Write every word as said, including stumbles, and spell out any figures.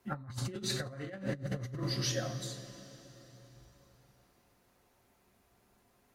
amb estils que varien entre els grups socials.